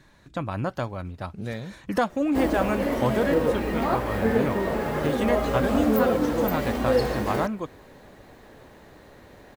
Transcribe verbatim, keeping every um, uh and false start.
직접 만났다고 합니다. 네. 일단 홍 회장은 거절의 뜻을 표했다고 하는데요. 대신에 다른 인사를 추천하겠다 이렇게 말한 것.